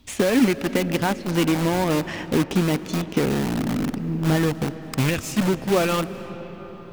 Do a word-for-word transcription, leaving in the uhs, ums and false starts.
seul, mais peut-être grâce aux éléments euh, climatiques euh, malheureux. Merci beaucoup Alain.